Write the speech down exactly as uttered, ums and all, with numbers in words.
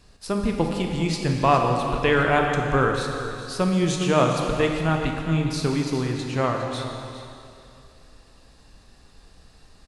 Some people keep yeast in bottles, but they are apt to burst. Some use jugs, but they cannot be cleaned so easily as jars.